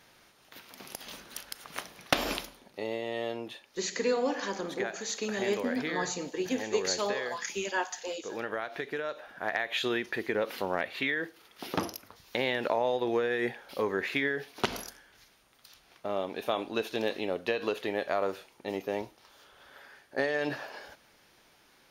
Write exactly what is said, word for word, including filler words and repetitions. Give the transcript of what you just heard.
And de skreeuwer had een boek verschenen liggen met zijn briefwissel van Gerard Reven. But whenever I pick it up, I actually pick it up from right here and all the way over here. Um, if I'm lifting it, you know, deadlifting it out of anything. And